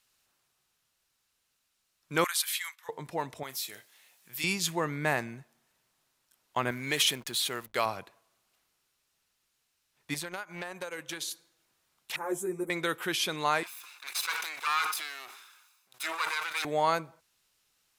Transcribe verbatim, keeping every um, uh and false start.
Notice a few important points here. These were men on a mission to serve God. These are not men that are just casually living their Christian life and expecting God to do whatever they want.